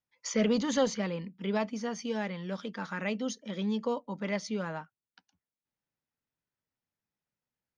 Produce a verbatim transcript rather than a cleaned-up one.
Zerbitzu sozialen pribatizazioaren logika jarraituz eginiko operazioa da.